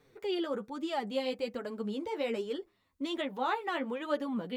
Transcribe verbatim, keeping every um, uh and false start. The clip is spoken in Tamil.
வாழ்க்கையில் ஒரு புதிய அத்தியாயத்தை தொடங்கும் இந்த வேளையில் நீங்கள் வாழ்நாள் முழுவதும் மகிழ்ச்சியாக